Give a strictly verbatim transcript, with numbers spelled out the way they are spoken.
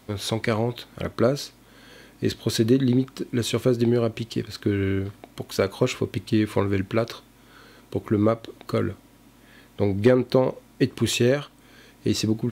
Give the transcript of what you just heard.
cent quarante à la place. Et ce procédé limite la surface des murs à piquer, parce que pour que ça accroche, il faut piquer, faut enlever le plâtre pour que le map colle. Donc gain de temps et de poussière, et c'est beaucoup